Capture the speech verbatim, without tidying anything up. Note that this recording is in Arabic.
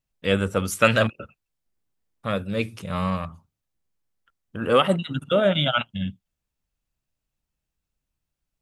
ايه ده؟ طب استنى بقى. احمد مكي، اه. الواحد بس هو يعني